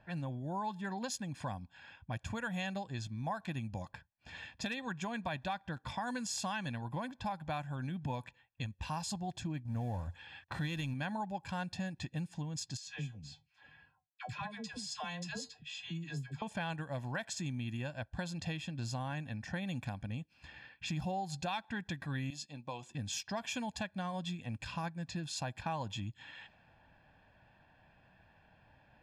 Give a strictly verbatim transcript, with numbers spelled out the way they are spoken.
in the world you're listening from. My Twitter handle is Marketing Book. Today, we're joined by Doctor Carmen Simon, and we're going to talk about her new book, Impossible to Ignore, Creating Memorable Content to Influence Decisions. A cognitive scientist, she is the co-founder of Rexy Media, a presentation design and training company. She holds doctorate degrees in both instructional technology and cognitive psychology.